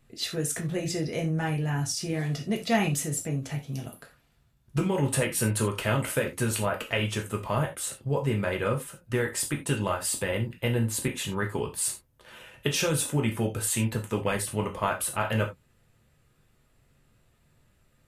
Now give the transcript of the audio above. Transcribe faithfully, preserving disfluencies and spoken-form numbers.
which was completed in May last year, and Nick James has been taking a look. The model takes into account factors like age of the pipes, what they're made of, their expected lifespan, and inspection records. It shows forty-four percent of the wastewater pipes are in a